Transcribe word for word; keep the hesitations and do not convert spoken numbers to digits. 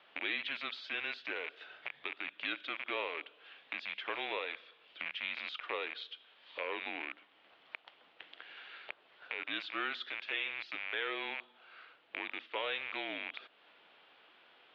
Wages of sin is death, but the gift of God is eternal life through Jesus Christ, our Lord. Uh, this verse contains the marrow or the fine gold